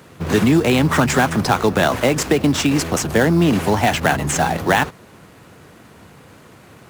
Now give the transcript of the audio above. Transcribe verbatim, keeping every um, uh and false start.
The new A M Crunch Wrap from Taco Bell. Eggs, bacon, cheese, plus a very meaningful hash brown inside. Wrap